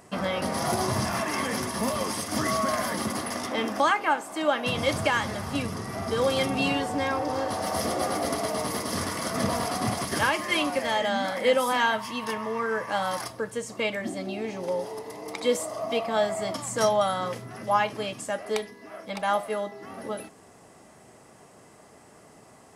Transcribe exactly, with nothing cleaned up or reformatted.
anything. Not even close, freak bag. And Black Ops two, I mean, it's gotten a few billion views now. And I think that uh, it'll have even more uh, participators than usual, just because it's so uh, widely accepted in Battlefield.